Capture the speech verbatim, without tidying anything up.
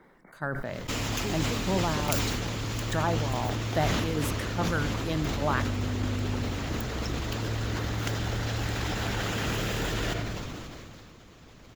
carpet and pull out drywall that is covered in black.